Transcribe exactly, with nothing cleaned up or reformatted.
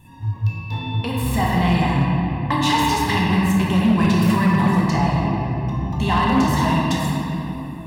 It's seven a.m. and Chester's penguins are getting ready for another day. The island is home to